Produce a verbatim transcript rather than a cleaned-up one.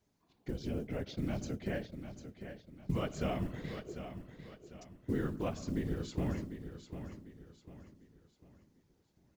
goes the other direction. That's okay. That's okay. But um, but um, but um, we were blessed to be here this morning. Be here this morning.